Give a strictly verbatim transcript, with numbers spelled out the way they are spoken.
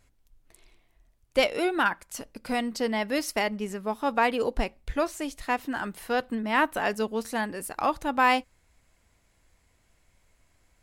Der Ölmarkt könnte nervös werden diese Woche, weil die OPEC Plus sich treffen am vierten März, also Russland ist auch dabei.